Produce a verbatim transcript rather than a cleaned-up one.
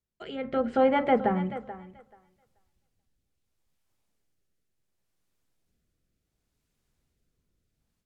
Y el toxoide tetánico.